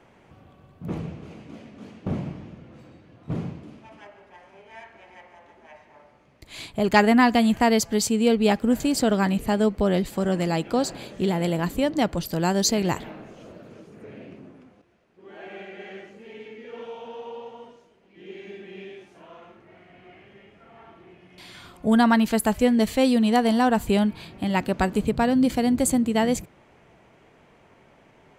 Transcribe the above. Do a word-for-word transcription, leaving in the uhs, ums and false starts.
El cardenal Cañizares presidió el Vía Crucis organizado por el Foro de Laicos y la Delegación de Apostolado Seglar. Una manifestación de fe y unidad en la oración en la que participaron diferentes entidades